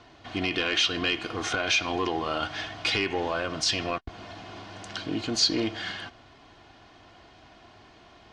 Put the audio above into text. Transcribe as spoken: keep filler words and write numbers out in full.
you need to actually make or fashion a little uh, cable. I haven't seen one. You can see